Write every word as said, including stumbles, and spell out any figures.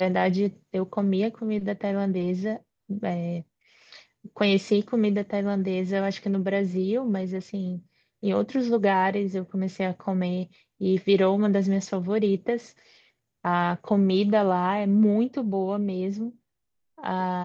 verdade, eu comia comida tailandesa, é, conheci comida tailandesa, eu acho que no Brasil, mas assim, em outros lugares eu comecei a comer e virou uma das minhas favoritas. A comida lá é muito boa mesmo.